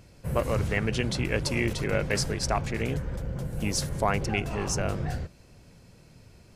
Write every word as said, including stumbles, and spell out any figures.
buttload of damage into uh, to you to uh, basically stop shooting you. He's flying to meet his um,